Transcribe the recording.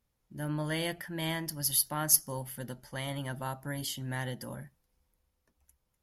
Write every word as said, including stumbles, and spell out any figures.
The Malaya Command was responsible for the planning of Operation Matador.